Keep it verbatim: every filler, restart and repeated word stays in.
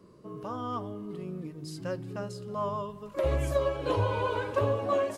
Bounding in steadfast love. Praise the Lord, oh my